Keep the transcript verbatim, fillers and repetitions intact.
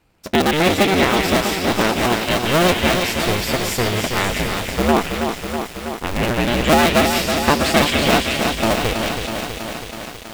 And amazing analysis about what it really takes to succeed as an entrepreneur. I hope you enjoy this conversation with both people.